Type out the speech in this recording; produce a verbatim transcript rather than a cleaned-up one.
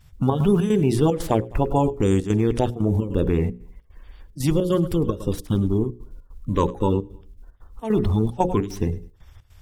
মানুহে নিজৰ স্বাৰ্থপৰ প্ৰয়োজনীয়তাসমূহৰ বাবে জীৱ-জন্তুৰ বাসস্থানবোৰ দখল আৰু ধ্বংস কৰিছে।